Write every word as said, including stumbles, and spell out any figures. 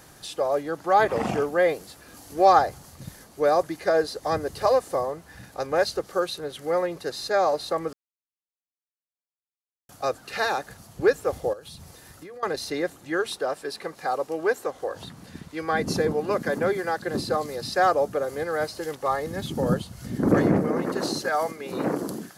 install your bridles, your reins. Why? Well, because on the telephone, unless the person is willing to sell some of the of tack with the horse, you want to see if your stuff is compatible with the horse. You might say, well, look, I know you're not going to sell me a saddle, but I'm interested in buying this horse. Are you willing to sell me